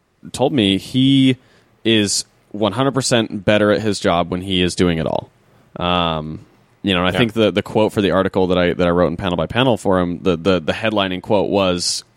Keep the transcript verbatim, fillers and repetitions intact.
told me he is one hundred percent better at his job when he is doing it all. Um, you know, and I yeah. think the, the quote for the article that I that I wrote in Panel by Panel for him, the, the, the headlining quote was,